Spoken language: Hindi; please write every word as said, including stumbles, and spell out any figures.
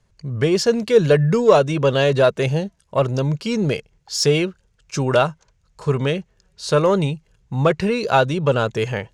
बेसन के लड्डू आदि बनाए जाते हैं और नमकीन में सेव, चूड़ा, खुरमे, सलोनी, मठरी आदि बनाते हैं।